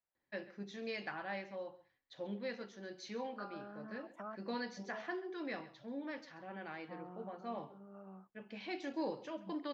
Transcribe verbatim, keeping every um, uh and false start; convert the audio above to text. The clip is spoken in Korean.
그중에 나라에서 정부에서 주는 지원금이 아, 있거든. 그거는 진짜 장학금이요? 한두 명 정말 잘하는 아이들을 뽑아서 아, 이렇게 해주고 조금 더